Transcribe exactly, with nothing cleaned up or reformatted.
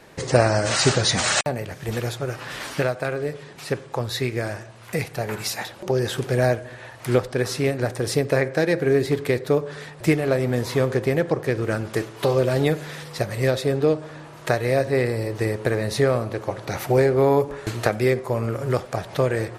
esta situación. En las primeras horas de la tarde se consiga estabilizar. Puede superar los trescientos, las trescientas hectáreas, pero quiero decir que esto tiene la dimensión que tiene porque durante todo el año se han venido haciendo tareas de, de prevención, de cortafuego, también con los pastores